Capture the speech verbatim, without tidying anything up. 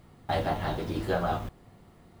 iPad หายไปกี่เครื่องแล้ว